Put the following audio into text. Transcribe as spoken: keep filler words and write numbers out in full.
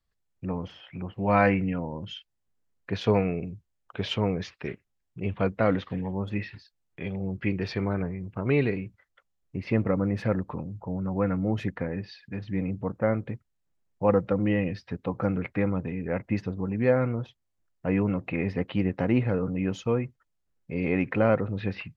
los, los huayños, que son, que son este, infaltables, como vos dices, en un fin de semana en familia y, y siempre amenizarlo con, con una buena música es, es bien importante. Ahora también este, tocando el tema de, de artistas bolivianos, hay uno que es de aquí de Tarija, donde yo soy, eh, Eric Claros, no sé si